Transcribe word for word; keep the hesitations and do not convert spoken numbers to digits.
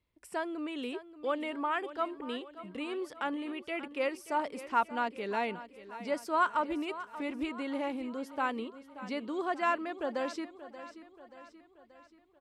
संग मिली ओ निर्माण कंपनी ड्रीम्स अनलिमिटेड केर सह स्थापना केलनि, जे स्व अभिनीत फिर भी दिल है हिंदुस्तानी, जे दू हजार में प्रदर्शित